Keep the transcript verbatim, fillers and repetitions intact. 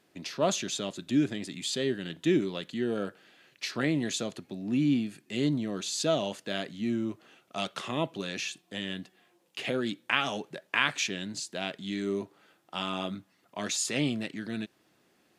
and trust yourself to do the things that you say you're going to do. Like you're training yourself to believe in yourself that you accomplish and carry out the actions that you um, are saying that you're going to.